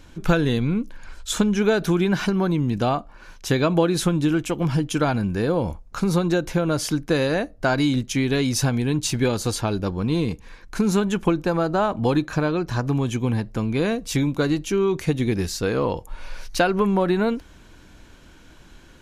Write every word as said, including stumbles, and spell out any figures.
팔 님, 손주가 둘인 할머니입니다. 제가 머리 손질을 조금 할 줄 아는데요. 큰손자 태어났을 때 딸이 일주일에 이, 삼 일은 집에 와서 살다 보니 큰손주 볼 때마다 머리카락을 다듬어주곤 했던 게 지금까지 쭉 해주게 됐어요. 짧은 머리는